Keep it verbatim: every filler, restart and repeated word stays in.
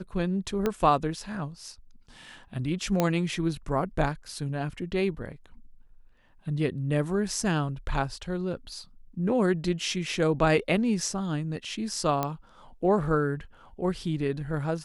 Quinn to her father's house, and each morning she was brought back soon after daybreak. And yet never a sound passed her lips, nor did she show by any sign that she saw or heard or heeded her husband.